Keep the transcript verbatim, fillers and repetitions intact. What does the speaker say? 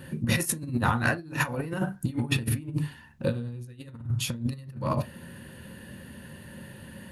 بحيث ان على الاقل اللي حوالينا يبقوا شايفين آه، زينا عشان الدنيا تبقى